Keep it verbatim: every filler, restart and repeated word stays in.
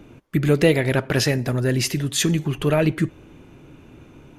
Biblioteca che rappresenta una delle istituzioni culturali più